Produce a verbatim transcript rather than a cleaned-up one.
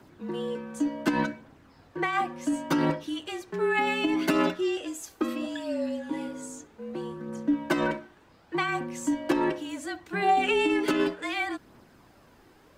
Meet Max, he is brave, he is fearless. Meet Max, he's a brave little